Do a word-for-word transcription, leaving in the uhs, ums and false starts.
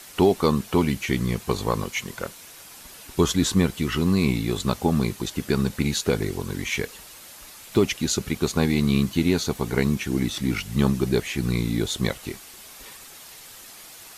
током, то лечение позвоночника. После смерти жены ее знакомые постепенно перестали его навещать. Точки соприкосновения интересов ограничивались лишь днем годовщины ее смерти.